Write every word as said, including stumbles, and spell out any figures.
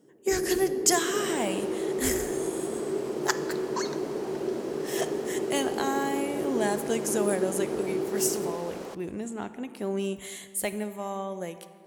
You're gonna die. And I laughed like so hard. I was like, okay, first of all, like gluten is not gonna kill me. Second of all, like